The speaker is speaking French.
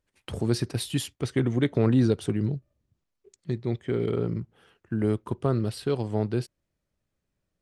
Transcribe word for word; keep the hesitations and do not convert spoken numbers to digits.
trouvé cette astuce parce qu'elle voulait qu'on lise absolument. Et donc, euh, le copain de ma sœur vendait